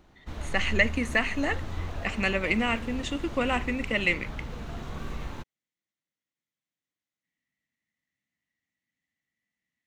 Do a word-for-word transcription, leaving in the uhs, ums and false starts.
سحلكي سحلة. احنا لا بقينا عارفين نشوفك ولا عارفين نكلمك.